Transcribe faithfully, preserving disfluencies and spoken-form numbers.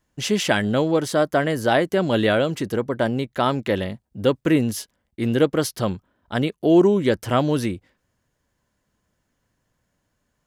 एकुणशे श्याण्णव वर्सा ताणें जायत्या मलयाळम चित्रपटांनी काम केलें द प्रिन्स, इंद्रप्रस्थम आनी ओरू यथ्रामोझी.